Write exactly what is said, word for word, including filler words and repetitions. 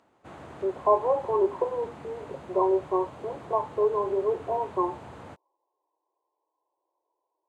Les travaux pour le premier cube dans le sens neuf marchent d'environ onze ans.